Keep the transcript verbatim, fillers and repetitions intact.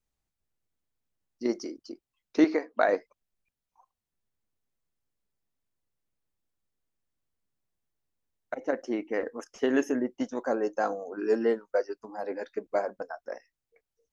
जी जी जी। ठीक है, बाय। अच्छा ठीक है, उस ठेले से लिट्टी चोखा लेता हूँ, ले ले लूंगा जो तुम्हारे घर के बाहर बनाता है।